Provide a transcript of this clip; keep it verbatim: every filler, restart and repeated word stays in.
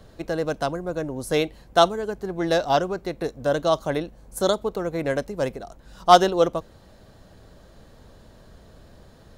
தலைவர் தமிழ்மகன் உசேன் தமிழகத்தில் உள்ள அறுபத்தி எட்டு தர்காக்களில் சிறப்பு தொழுகை நடத்தி வருகிறார். அதில் ஒரு